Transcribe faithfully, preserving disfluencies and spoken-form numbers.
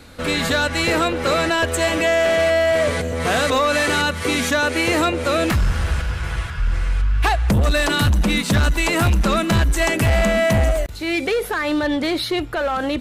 की शादी हम तो नाचेंगे, है भोलेनाथ की शादी हम तो, है भोलेनाथ की शादी हम तो नाचेंगे। शिरडी साईं मंदिर शिव कॉलोनी